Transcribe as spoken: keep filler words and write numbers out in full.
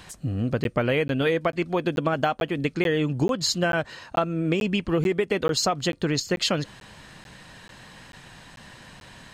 Hmm, pati pala yun. Ano? Eh, pati po ito mga dapat yung declare yung goods na um, may be prohibited or subject to restrictions.